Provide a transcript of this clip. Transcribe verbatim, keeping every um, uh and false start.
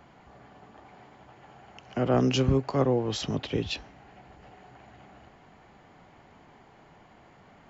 оранжевую корову смотреть